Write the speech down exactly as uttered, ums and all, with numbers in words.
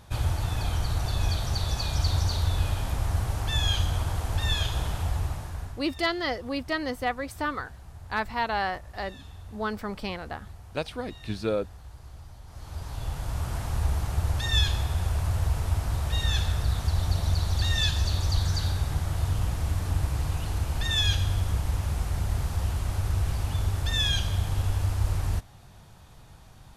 We've done the we've done this every summer. I've had a, a one from Canada. That's right, because uh,